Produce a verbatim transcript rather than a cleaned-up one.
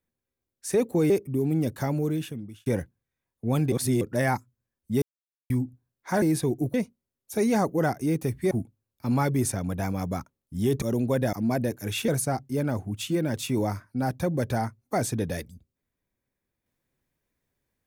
sai koye domin ya kamo reshen bishiyar wanda sai ɗaya ya biyu har ya sau uku sai ya haƙura ya yi tafiyar amma bai samu dama ba. Ya yi tawarin gwada amma da ƙarshiyarsa yana huci yana cewa na tabbata ba su da daɗi.